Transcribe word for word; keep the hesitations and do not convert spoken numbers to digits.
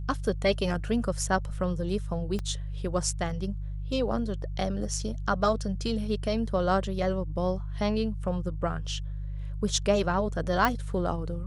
After taking a drink of sap from the leaf on which he was standing, he wandered aimlessly about until he came to a large yellow ball hanging from the branch, which gave out a delightful odor.